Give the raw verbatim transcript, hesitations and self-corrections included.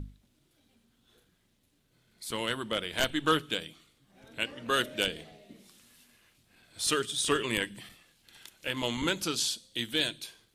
So everybody, happy birthday. Happy birthday. Certainly a, a momentous event